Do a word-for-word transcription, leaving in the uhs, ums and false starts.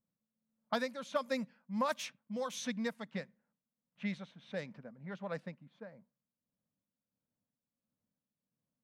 I think there's something much more significant Jesus is saying to them. And here's what I think he's saying.